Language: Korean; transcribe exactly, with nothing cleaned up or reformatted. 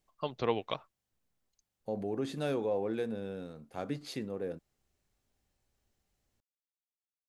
한번 들어볼까? 어, 모르시나요가 원래는 다비치 노래